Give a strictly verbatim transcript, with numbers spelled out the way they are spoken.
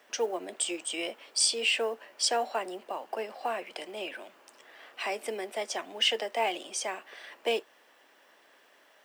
助我们咀嚼、吸收、消化您宝贵话语的内容。孩子们在讲牧师的带领下，被